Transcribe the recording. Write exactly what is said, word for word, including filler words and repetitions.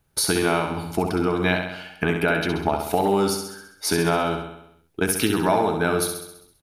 So, you know, I'm looking forward to doing that and engaging with my followers. So, you know, let's keep it rolling. There was